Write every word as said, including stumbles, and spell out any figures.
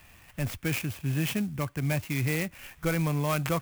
and specialist physician, Doctor Matthew Hare. Got him online, Doctor